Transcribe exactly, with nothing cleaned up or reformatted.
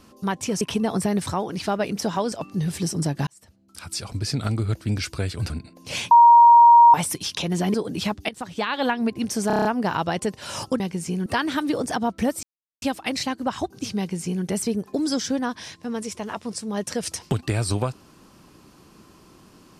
Matthias, die Kinder und seine Frau und ich war bei ihm zu Hause. Optenhöfel ist unser Gast. Hat sich auch ein bisschen angehört wie ein Gespräch unter Hunden. Weißt du, ich kenne seinen Sohn und ich habe einfach jahrelang mit ihm zusammengearbeitet und er gesehen. Und dann haben wir uns aber plötzlich auf einen Schlag überhaupt nicht mehr gesehen. Und deswegen umso schöner, wenn man sich dann ab und zu mal trifft. Und der sowas